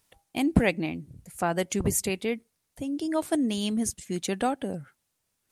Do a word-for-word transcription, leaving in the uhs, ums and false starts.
And pregnant, the father to be stated, thinking of a name his future daughter.